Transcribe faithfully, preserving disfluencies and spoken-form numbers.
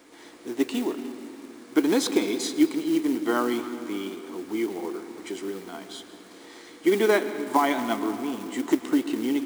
the keyword. But in this case, you can even vary the wheel order, which is really nice. You can do that via a number of means. You could pre-communicate